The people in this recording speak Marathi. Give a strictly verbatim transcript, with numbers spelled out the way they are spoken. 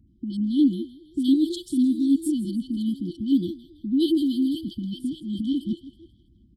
मंडळांना सामाजिक समूहाचे विस्तार करताना वेगवेगळ्या तत्त्वांचा आधार घेतला.